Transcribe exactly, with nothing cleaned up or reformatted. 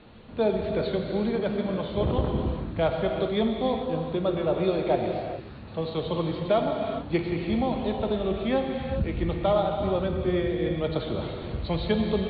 Esta licitación pública que hacemos nosotros cada cierto tiempo en temas de barrido de calles. Entonces nosotros licitamos y exigimos esta tecnología eh, que no estaba activamente en nuestra ciudad. Son ciento